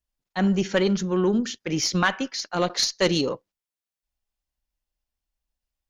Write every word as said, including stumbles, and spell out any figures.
amb diferents volums prismàtics a l'exterior.